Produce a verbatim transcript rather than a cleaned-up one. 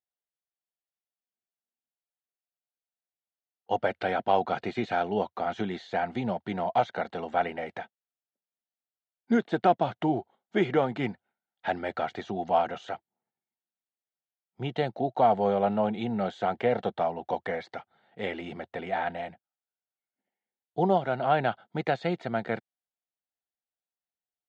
Opettaja paukahti sisään luokkaan sylissään vino pino askarteluvälineitä. Nyt se tapahtuu, vihdoinkin, hän mekasti suuvaahdossa. Miten kukaan voi olla noin innoissaan kertotaulukokeesta, Eeli ihmetteli ääneen. Unohdan aina, mitä seitsemän kertaa